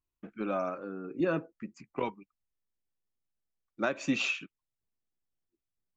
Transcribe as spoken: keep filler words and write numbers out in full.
un peu là, euh, il y a un petit club, Leipzig.